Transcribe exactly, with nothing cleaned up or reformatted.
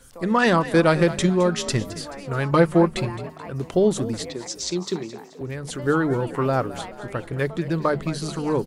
In my outfit, I had two large tins, nine by fourteen, and the poles of these tins, it seemed to me, would answer very well for ladders if I connected them by pieces of rope.